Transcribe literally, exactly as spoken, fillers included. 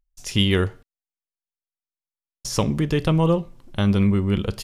here zombie data model, and then we will